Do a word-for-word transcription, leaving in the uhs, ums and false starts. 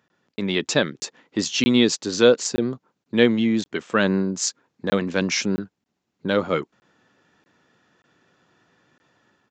In the attempt, his genius deserts him, no muse befriends, no invention, no hope.